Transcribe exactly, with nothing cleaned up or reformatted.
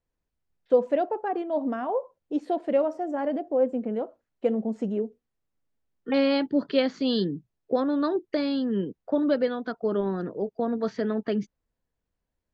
Sofreu para parir normal e sofreu a cesárea depois, entendeu? Porque não conseguiu. É porque assim, quando não tem, quando o bebê não tá corona, ou quando você não tem